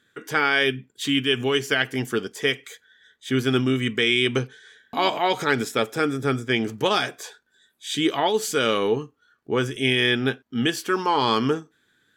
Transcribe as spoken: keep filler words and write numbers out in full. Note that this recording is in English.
Riptide. She did voice acting for The Tick. She was in the movie Babe. All, all kinds of stuff. Tons and tons of things. But she also was in Mister Mom,